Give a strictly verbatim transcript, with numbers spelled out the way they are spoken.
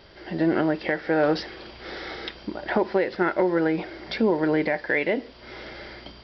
I didn't really care for those. But hopefully it's not overly, too overly decorated.